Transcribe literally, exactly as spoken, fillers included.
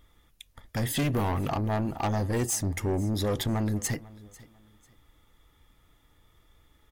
Bei Fieber und anderen Allerweltssymptomen sollte man den Z